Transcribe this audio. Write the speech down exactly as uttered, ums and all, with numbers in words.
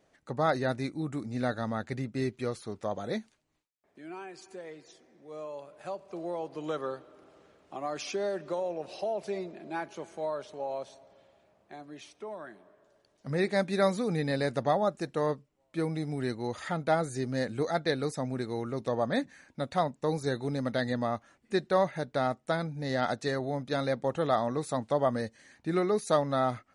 ကမ္ဘာ့ရာသီဥတုညီလာခံမှာကတိပေးပြောဆိုသွားပါတယ်။ The United States will help the world deliver on our shared goal of halting natural forest loss and restoring အမေရိကန်ပြည်ထောင်စုအနေနဲ့လည်းသဘာဝသစ်တောပြုန်းတီးမှုတွေကိုဟန့်တားစေမဲ့လိုအပ်တဲ့လှုပ်ဆောင်မှုတွေကိုလုပ်သွားပါမယ်။၂၀၃၀ခုနှစ်မတိုင်ခင်မှာသစ်တောဟက်တာသန်း၂၀၀အကျယ်အဝန်းပြန်လည်ပေါ်ထွက်လာအောင်လှုပ်ဆောင်သွားပါမယ်။ဒီလိုလှုပ်ဆောင်တာ